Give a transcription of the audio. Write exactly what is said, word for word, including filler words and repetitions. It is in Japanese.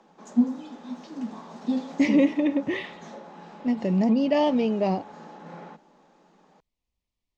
なんか何ラーメンが